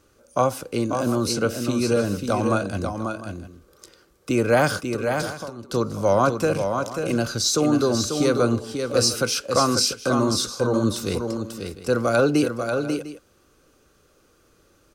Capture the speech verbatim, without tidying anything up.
af en af in ons riviere en damme in. in. Die reg, die reg tot water, water en 'n gesonde omgewing is verskans in ons grondwet, terwyl die, terwyl die